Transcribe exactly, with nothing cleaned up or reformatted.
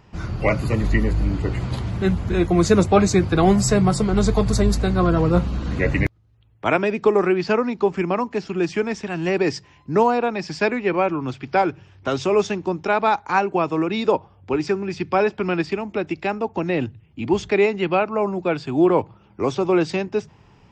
¿Cuántos años tiene este muchacho? Eh, como dicen los polis, entre once, más o menos, no sé cuántos años tenga, la verdad. Ya tiene... Paramédicos lo revisaron y confirmaron que sus lesiones eran leves. No era necesario llevarlo a un hospital. Tan solo se encontraba algo adolorido. Policías municipales permanecieron platicando con él y buscarían llevarlo a un lugar seguro. Los adolescentes